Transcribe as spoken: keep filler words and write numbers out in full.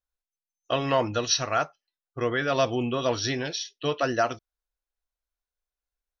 El nom del serrat prové de l'abundor d'alzines tot al llarg.